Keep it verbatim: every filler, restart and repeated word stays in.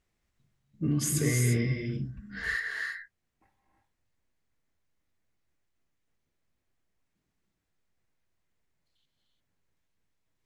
Não Não sei. sei.